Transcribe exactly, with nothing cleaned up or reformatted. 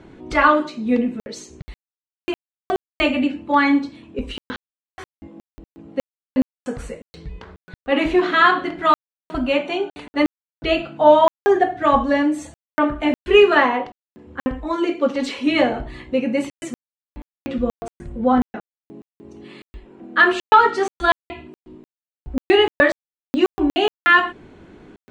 doubt universe. The only negative point, if you have, then you will succeed. But if you have the problem of forgetting, then take all the problems from everywhere and only put it here, because this is where it works wonder. I'm sure just like universe, you may have